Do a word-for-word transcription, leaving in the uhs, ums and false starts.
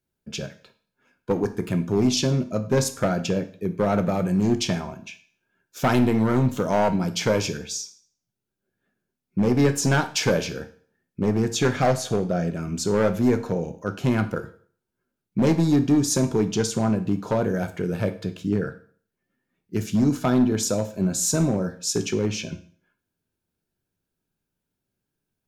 project. But with the completion of this project, it brought about a new challenge, finding room for all my treasures. Maybe it's not treasure. Maybe it's your household items or a vehicle or camper. Maybe you do simply just want to declutter after the hectic year. If you find yourself in a similar situation,